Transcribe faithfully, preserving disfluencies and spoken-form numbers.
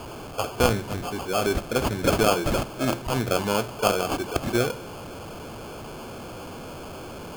Azioni sussidiarie presenziali insieme a queste